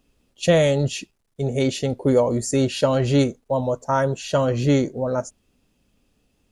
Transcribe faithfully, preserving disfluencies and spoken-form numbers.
change in Haitian Creole. You say changer one more time, changer one last.